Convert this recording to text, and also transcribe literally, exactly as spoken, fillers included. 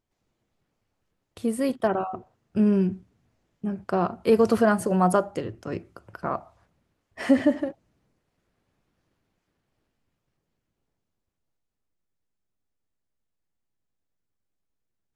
気づいたら、うん、なんか、英語とフランス語混ざってるというか、